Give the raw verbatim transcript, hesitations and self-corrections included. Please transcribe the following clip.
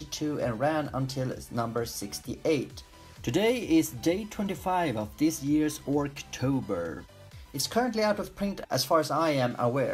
two and ran until number sixty-eight. Today is day twenty-five of this year's Orktober. It's currently out of print as far as I am aware.